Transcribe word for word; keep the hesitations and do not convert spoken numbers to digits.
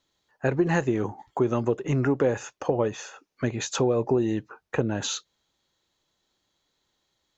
Erbyn heddiw, gwyddom fod unrhyw beth poeth, megis tywel gwlyb, cynnes.